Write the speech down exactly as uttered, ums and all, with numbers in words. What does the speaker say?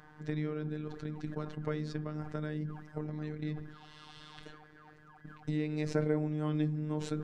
Interiores de los treinta y cuatro países van a estar ahí, o la mayoría. Y en esas reuniones no se